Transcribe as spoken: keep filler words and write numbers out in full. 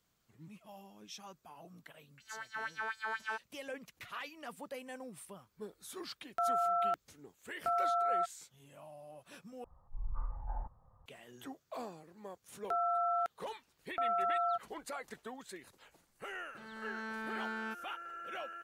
Ja, ist halt Baumgrenze. Die lassen keiner von denen rauf. Sonst gibt's auf dem Gipfel noch Fichtenstress. Ja, muss... Gell? Du armer Pflock. Komm, hier nimm dich mit und zeig dir die Aussicht.